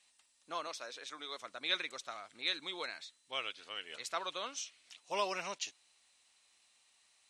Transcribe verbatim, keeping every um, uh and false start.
No, no, es, es el único que falta. Miguel Rico estaba. Miguel, muy buenas. Buenas noches, familia. ¿Está Brotons? Hola, buenas noches.